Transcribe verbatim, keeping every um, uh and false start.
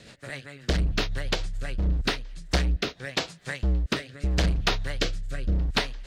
vem, vem, vem, vem, vem, vem, vem, vem, vem, vem, vem, vem, vem, vem, vem.